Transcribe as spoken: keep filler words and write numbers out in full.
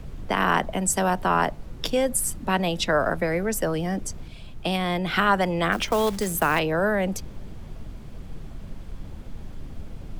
that. And so I thought kids by nature are very resilient and have a natural desire and